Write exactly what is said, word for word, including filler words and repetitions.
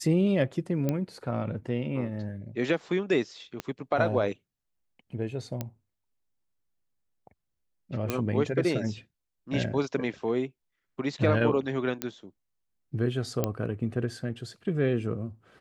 Sim, aqui tem muitos, cara. Tem. Pronto. é, Eu já fui um desses. Eu fui pro é, Paraguai. Veja só. Eu Foi uma acho bem boa experiência. interessante. Minha É, esposa também foi. Por isso que ela é, morou eu- no Rio Grande do Sul. Veja só, cara, que interessante. Eu sempre vejo.